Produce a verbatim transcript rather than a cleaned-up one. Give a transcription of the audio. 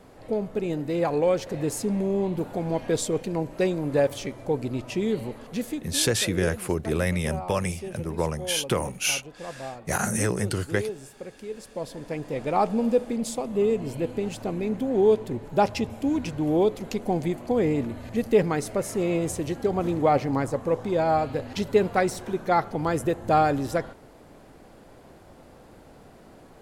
compreender a lógica desse mundo como uma pessoa que não tem um déficit cognitivo. In sessiewerk voor Delaney and Bonnie en de Rolling Stones. Ja, heel indrukwekkend. Para que eles possam estar integrados não depende só deles, depende também do outro, da atitude do outro que convive com ele, de ter mais paciência, de ter uma linguagem mais apropriada, de tentar explicar com mais detalhes.